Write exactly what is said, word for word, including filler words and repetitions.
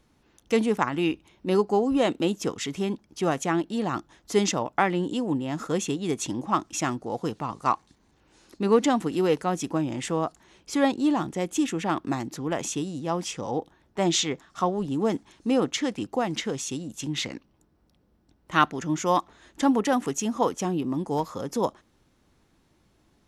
根据法律，美国国务院每九十天就要将伊朗遵守二零一五年核协议的情况向国会报告。美国政府一位高级官员说，虽然伊朗在技术上满足了协议要求，但是毫无疑问没有彻底贯彻协议精神。他补充说，川普政府今后将与盟国合作，